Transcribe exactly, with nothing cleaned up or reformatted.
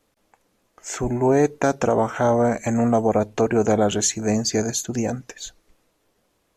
Zulueta trabajaba en un laboratorio de la residencia de estudiantes.